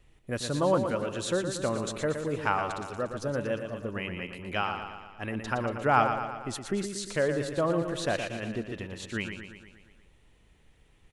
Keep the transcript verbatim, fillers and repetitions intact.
In a Samoan village, a certain stone was carefully housed as the representative of the rain-making god, and in time of drought, his priests carried the stone in procession and dipped it in a stream.